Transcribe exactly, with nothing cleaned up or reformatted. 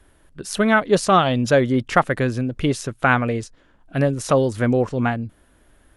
But swing out your signs, O ye traffickers in the peace of families, and in the souls of immortal men.